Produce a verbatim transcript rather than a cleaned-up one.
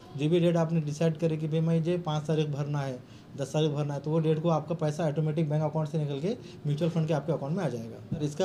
जो भी डेट आपने डिसाइड करे कि भाई मुझे पाँच तारीख भरना है, दस तारीख भरना है, तो वो डेट को आपका पैसा ऑटोमेटिक बैंक अकाउंट से निकल के म्यूचुअल फंड के आपके अकाउंट में आ जाएगा। इसका